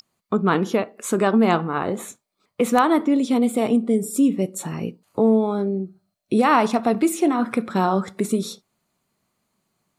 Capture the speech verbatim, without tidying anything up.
und manche sogar mehrmals. Es war natürlich eine sehr intensive Zeit und ja, ich habe ein bisschen auch gebraucht, bis ich